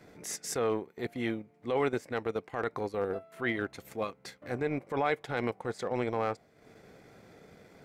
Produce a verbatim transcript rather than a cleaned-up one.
So if you lower this number, the particles are freer to float. And then for lifetime, of course, they're only going to last